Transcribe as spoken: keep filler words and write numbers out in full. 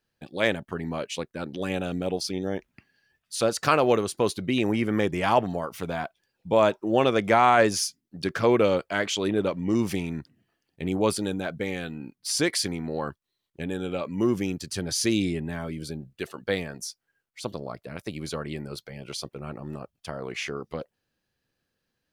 Atlanta, pretty much like that Atlanta metal scene, right? So that's kind of what it was supposed to be, and we even made the album art for that. But one of the guys, Dakota, actually ended up moving, and he wasn't in that band Six anymore, and ended up moving to Tennessee, and now he was in different bands or something like that. I think he was already in those bands or something. I'm not entirely sure, but